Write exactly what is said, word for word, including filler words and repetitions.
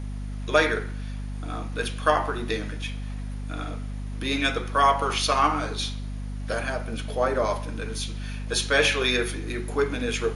later. Uh, that's property damage. Uh, being of the proper size, that happens quite often. That it's, especially if the equipment is repaired.